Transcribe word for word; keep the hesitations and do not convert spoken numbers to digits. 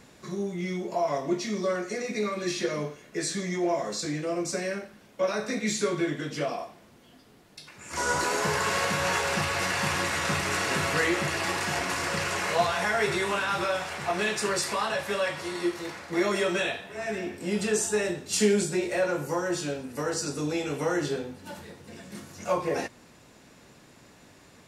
who you are. What you learn, anything on this show is who you are. So you know what I'm saying? But I think you still did a good job. Great. Well, Harry, do you want to have a, a minute to respond? I feel like you, you, we owe you a minute. Danny, you just said choose the Etta version versus the Lena version. Okay.